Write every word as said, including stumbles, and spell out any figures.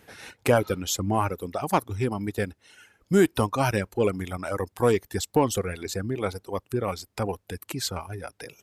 käytännössä mahdotonta. Avaatko hieman, miten Myyttö on kahden ja puolen miljoonan euron projekti ja sponsoreillisia, millaiset ovat viralliset tavoitteet kisaa ajatellen?